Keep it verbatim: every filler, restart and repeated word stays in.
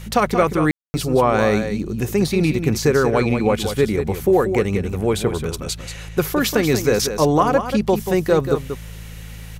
talked about the reasons why, you, the things you need to consider and why you need to watch this video before getting into the voiceover business. The first thing is this: a lot of people think of the